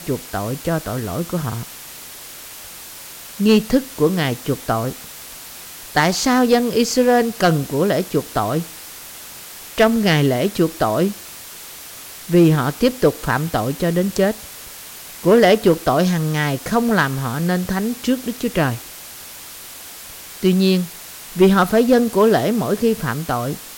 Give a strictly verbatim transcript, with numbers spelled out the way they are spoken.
chuộc tội cho tội lỗi của họ. Nghi thức của Ngài chuộc tội. Tại sao dân Israel cần của lễ chuộc tội trong ngày lễ chuộc tội? Vì họ tiếp tục phạm tội cho đến chết. Của lễ chuộc tội hàng ngày không làm họ nên thánh trước Đức Chúa Trời. Tuy nhiên, vì họ phải dâng của lễ mỗi khi phạm tội,